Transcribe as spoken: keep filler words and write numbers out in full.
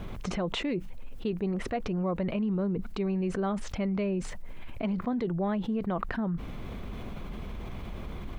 To tell truth, he had been expecting Robin any moment during these last ten days, and had wondered why he had not come.